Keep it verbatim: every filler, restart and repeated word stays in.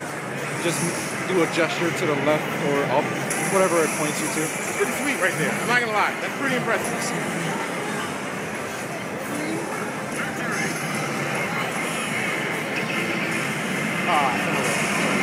just do a gesture to the left or up, whatever it points you to. It's pretty sweet right there. I'm not gonna lie. That's pretty impressive. Ah,